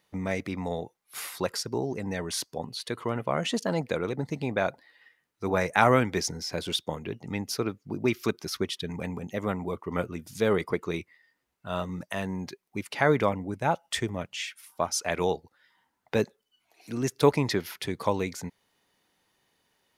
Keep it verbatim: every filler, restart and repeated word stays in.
may be more flexible in their response to coronavirus? Just anecdotal. I've been thinking about the way our own business has responded. I mean, sort of, we, we flipped the switch and when, when everyone worked remotely very quickly, um, and we've carried on without too much fuss at all. But talking to to colleagues and